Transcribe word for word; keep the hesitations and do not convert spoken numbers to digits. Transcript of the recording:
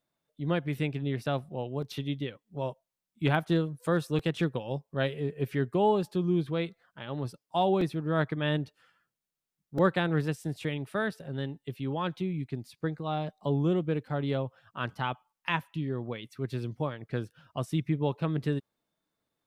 you might be thinking to yourself, well, what should you do? Well, you have to first look at your goal, right? If your goal is to lose weight, I almost always would recommend work on resistance training first. And then if you want to, you can sprinkle a little bit of cardio on top after your weights, which is important because I'll see people come into the